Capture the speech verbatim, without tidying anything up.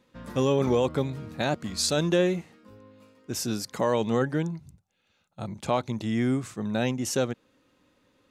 Hello and welcome. Happy Sunday. This is Carl Nordgren. I'm talking to you from ninety-seven.